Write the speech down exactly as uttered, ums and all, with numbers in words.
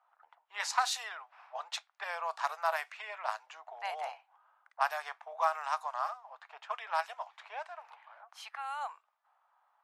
이게 사실 원칙대로 다른 나라에 피해를 안 주고 네네. 만약에 보관을 하거나 어떻게 처리를 하려면 어떻게 해야 되는 건가요? 지금